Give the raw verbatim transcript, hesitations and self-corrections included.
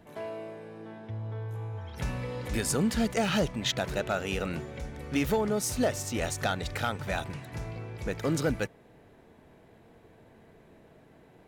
Gesundheit erhalten statt reparieren. Vivonus lässt Sie erst gar nicht krank werden. Mit unseren Be